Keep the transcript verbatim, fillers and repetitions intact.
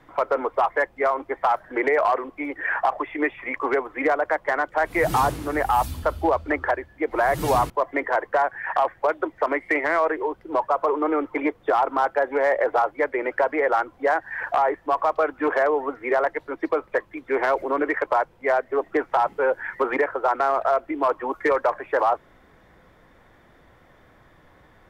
फतन मुसाफिया किया, उनके साथ मिले और उनकी खुशी में शरीक हुए। वज़ीर आला का कहना था कि आज उन्होंने आप सबको अपने घर इसलिए बुलाया कि वो आपको अपने घर का फर्द समझते हैं और उस मौका पर उन्होंने उनके लिए चार माह का जो है एजाजिया देने का भी ऐलान किया। इस मौका पर जो है वो वज़ीर आला के प्रिंसिपल सेक्रेटरी जो है उन्होंने भी खिताब किया, जो के साथ वज़ीर खजाना भी मौजूद थे और डॉक्टर शहबाज